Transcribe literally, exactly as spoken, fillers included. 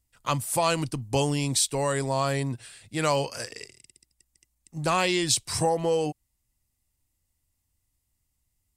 I'm fine with the bullying storyline. You know, Nia's promo